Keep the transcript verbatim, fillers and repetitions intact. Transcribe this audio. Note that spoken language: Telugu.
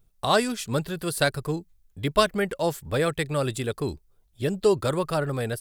ఆయుష్ మంత్రిత్వ శాఖకు, డిపార్ట్మెంట్ ఆఫ్ బయోటెక్నాలజీలకు ఎంతో గర్వకారణమైన